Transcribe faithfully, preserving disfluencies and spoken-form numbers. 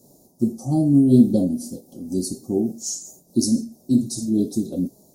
The primary benefit of this approach is an integrated and